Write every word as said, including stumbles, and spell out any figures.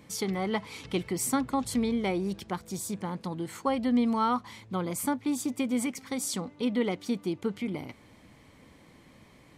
Quelques cinquante mille laïcs participent à un temps de foi et de mémoire dans la simplicité des expressions et de la piété populaire.